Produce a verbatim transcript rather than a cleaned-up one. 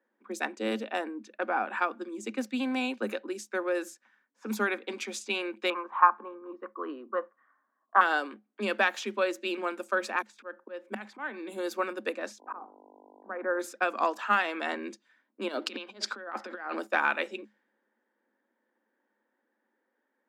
presented and about how the music is being made. Like, at least there was some sort of interesting things happening musically with, um, you know, Backstreet Boys being one of the first acts to work with Max Martin, who is one of the biggest pop writers of all time, and, you know, getting his career off the ground with that. I think